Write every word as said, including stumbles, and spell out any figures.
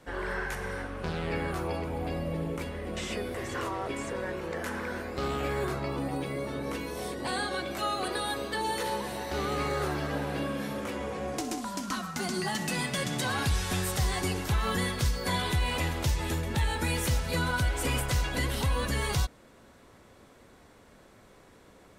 Should this heart surrender? Am I going under? I've been left in the dark, standing cold in the night. Memories of your taste have been holding.